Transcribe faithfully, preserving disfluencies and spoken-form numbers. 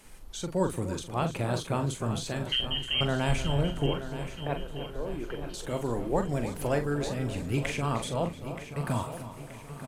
Support for this podcast comes from San Francisco International Airport. At the store, you can discover award-winning flavors and unique shops all week off.